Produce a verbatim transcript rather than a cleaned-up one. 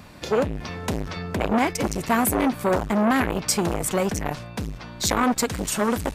They met in two thousand four and married two years later. Sean took control of the